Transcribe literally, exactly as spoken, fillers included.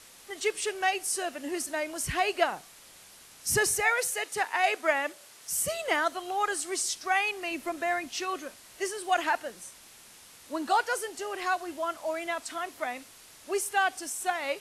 an Egyptian maidservant whose name was Hagar. So Sarah said to Abraham, see now, the Lord has restrained me from bearing children. This is what happens. When God doesn't do it how we want or in our time frame, we start to say,